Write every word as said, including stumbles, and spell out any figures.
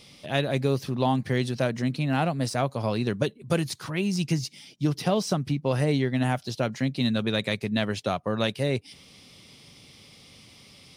I, I go through long periods without drinking, and I don't miss alcohol either. But but it's crazy because you'll tell some people, hey, you're going to have to stop drinking, and they'll be like, I could never stop. Or like, hey,